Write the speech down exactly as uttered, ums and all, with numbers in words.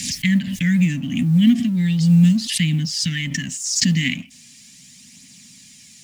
and arguably one of the world's most famous scientists today.